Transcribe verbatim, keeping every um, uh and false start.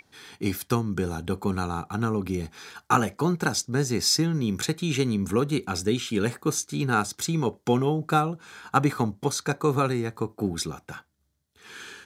I v tom byla dokonalá analogie, ale kontrast mezi silným přetížením v lodi a zdejší lehkostí nás přímo ponoukal, abychom poskakovali jako kůzlata.